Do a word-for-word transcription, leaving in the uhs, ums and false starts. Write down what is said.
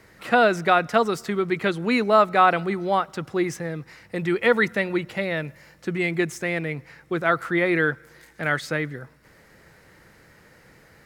because God tells us to, but because we love God and we want to please him and do everything we can to be in good standing with our Creator and our Savior.